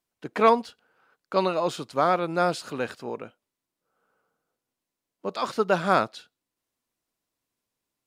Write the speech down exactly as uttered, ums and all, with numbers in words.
De krant kan er als het ware naast gelegd worden. Wat achter de haat?